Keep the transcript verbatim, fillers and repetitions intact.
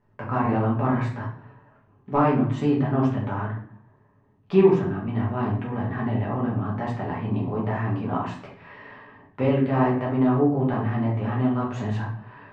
Karjalan parasta. Vainot siitä nostetaan. Kiusana minä vain tulen hänelle olemaan tästä lähin niin kuin tähänkin asti. Pelkää, että minä hukutan hänet ja hänen lapsensa.